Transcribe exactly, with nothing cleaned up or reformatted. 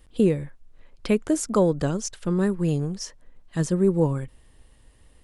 Here, take this gold dust from my wings as a reward.